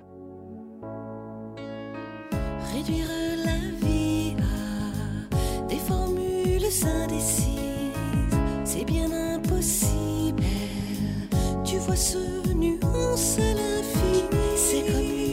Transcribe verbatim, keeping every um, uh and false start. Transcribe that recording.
Réduire la vie à des formules indécises, c'est bien impossible. Tu vois ce nuance à l'infini, c'est comme